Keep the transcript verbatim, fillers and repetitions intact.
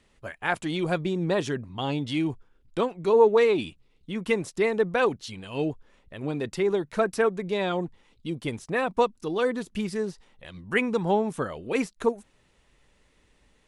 But after you have been measured, mind you, don't go away. You can stand about, you know, and when the tailor cuts out the gown, you can snap up the largest pieces and bring them home for a waistcoat.